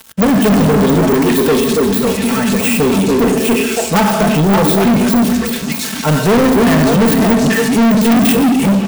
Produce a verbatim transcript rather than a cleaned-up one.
Non just the deliberate stages behind the shady bridge, but that you are sleeping, and there and with intention